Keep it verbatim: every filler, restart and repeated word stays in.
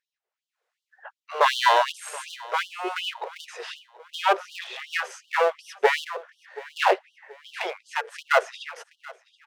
Nossa, banho coisas. Todos os dias eu me banho. Enfim, você está assistindo?